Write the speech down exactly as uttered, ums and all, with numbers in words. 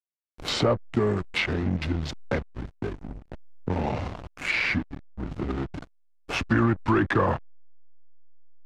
Scepter changes everything. Oh, shit, wizard. Spirit Breaker.